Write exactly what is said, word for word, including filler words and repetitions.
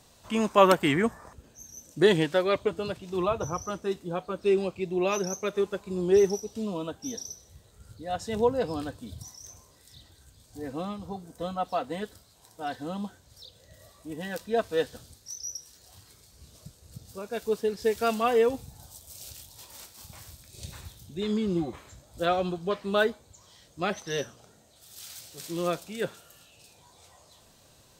Aqui um pausa aqui, viu? Bem, gente, agora plantando aqui do lado, já plantei, já plantei um aqui do lado, já plantei outro aqui no meio, vou continuando aqui, ó. E assim vou levando aqui. Levando, vou botando lá pra dentro, a rama, e vem aqui e aperta. Qualquer coisa, se ele secar mais, eu diminuo. Eu boto mais, mais terra. Continuo aqui, ó.